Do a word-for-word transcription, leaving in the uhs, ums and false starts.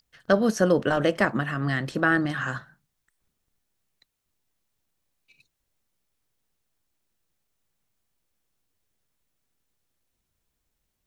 แล้วบทสรุปเราได้กลับมาทำงานที่บ้านไหมคะ